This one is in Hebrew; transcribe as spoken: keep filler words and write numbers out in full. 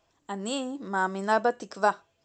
אני מאמינה בתקווה.